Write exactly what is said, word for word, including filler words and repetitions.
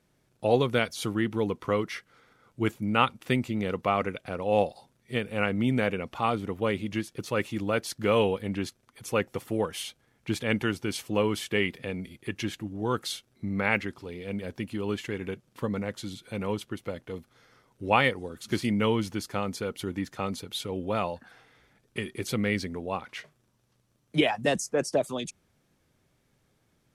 all of that cerebral approach with not thinking it about it at all. And, and I mean that in a positive way. He just, it's like he lets go and just, it's like the Force just enters this flow state and it just works magically. And I think you illustrated it from an X's and O's perspective, why it works, because he knows this concepts or these concepts so well. It, it's amazing to watch. Yeah, that's, that's definitely true.